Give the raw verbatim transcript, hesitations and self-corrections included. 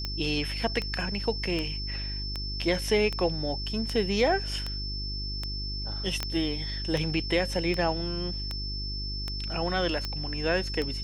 Y fíjate, canijo, que, que hace como quince días, Ajá. este, la invité a salir a un, a una de las comunidades que visité.